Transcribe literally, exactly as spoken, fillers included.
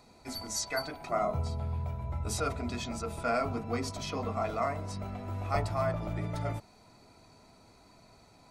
with scattered clouds. The surf conditions are fair with waist to shoulder high lines. High tide will be ten